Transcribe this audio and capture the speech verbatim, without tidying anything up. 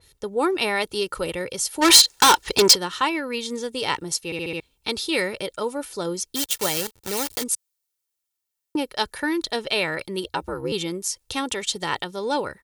The warm air at the equator is forced up into the higher regions of the atmosphere, and here it overflows each way, north and south, a current of air in the upper regions counter to that of the lower.